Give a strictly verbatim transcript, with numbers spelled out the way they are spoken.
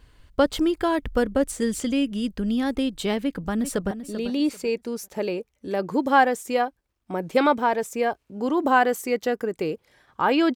पच्छमी घाट पर्बतसिलसिले गी दुनिया दे जैविक बन्न सबन्नें लिलि सेतुस्थले लघुभारस्य, मध्यमभारस्य, गुरुभारस्य च कृते आयोजितस्य